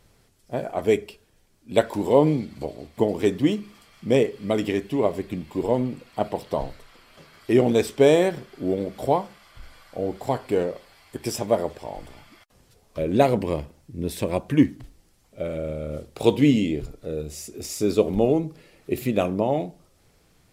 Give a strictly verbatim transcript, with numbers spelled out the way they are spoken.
hein, avec la couronne bon, qu'on réduit, mais malgré tout avec une couronne importante. Et on espère, ou on croit, on croit que, que ça va reprendre. Euh, l'arbre ne saura plus euh, produire euh, ces hormones, et finalement,